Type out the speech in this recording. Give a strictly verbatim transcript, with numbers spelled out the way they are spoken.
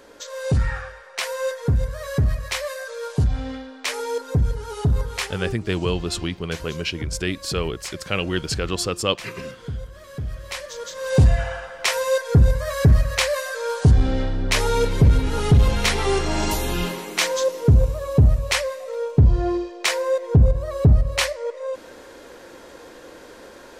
And I think they will this week when they play Michigan State. So it's it's kind of weird the schedule sets up.